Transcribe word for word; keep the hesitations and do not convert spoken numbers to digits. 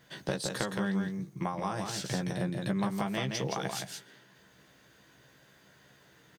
that's, that's covering, covering my life and, and, and, and my financial life. life.